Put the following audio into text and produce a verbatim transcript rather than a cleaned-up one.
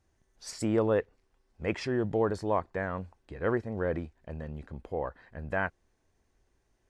seal it, make sure your board is locked down, get everything ready, and then you can pour. And that